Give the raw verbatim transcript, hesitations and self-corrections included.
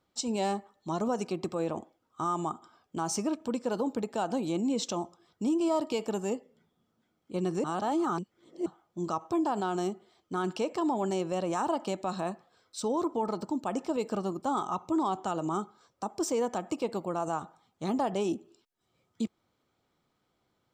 சிங்க மறுவாதி கெட்டு போயிடும். ஆமாம், நான் சிகரெட் பிடிக்கிறதும் பிடிக்காதும் என்ன இஷ்டம், நீங்கள் யார் கேட்குறது? என்னது ஆராயான்? உங்கள் அப்பன்டா நான். நான் கேட்காம உன்னை வேறு யாரா கேட்பாக? சோறு போடுறதுக்கும் படிக்க வைக்கிறதுக்கு தான் அப்பனும் ஆத்தாளமா? தப்பு செய்தால் தட்டி கேட்கக்கூடாதா? ஏண்டா டேய்,